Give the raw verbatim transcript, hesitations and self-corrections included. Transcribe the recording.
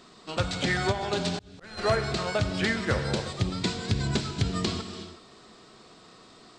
Left you on it, right and left you go.